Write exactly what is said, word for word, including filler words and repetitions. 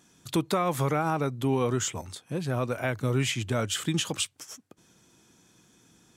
Totaal verraden door Rusland. He, ze hadden eigenlijk een Russisch-Duits vriendschapsverdrag